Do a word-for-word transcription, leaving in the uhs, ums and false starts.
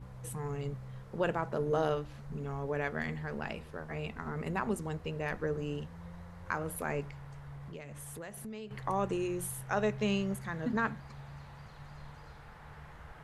sign, what about the love, you know, or whatever in her life, right? Um, and that was one thing that really, I was like, yes, let's make all these other things kind of not